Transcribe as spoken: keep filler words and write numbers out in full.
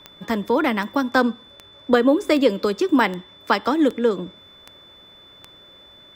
thành phố Đà Nẵng quan tâm, bởi muốn xây dựng tổ chức mạnh phải có lực lượng.